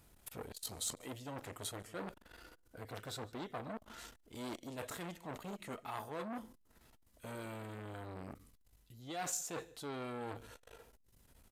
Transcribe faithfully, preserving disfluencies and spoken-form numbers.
sont, sont évidentes, quel que soit le club, euh, quel que soit le pays, pardon. Et il a très vite compris qu'à Rome, il euh, y a cette... Euh,